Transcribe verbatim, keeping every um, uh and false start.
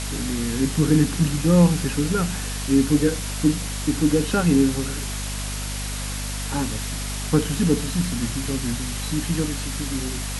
les, les, les poulies d'or, ces choses-là. Et, Poga, et Pogacar, il est vrai. Ah, bah, pas de soucis, pas de soucis, c'est des figures de, c'est des figures de cyclisme.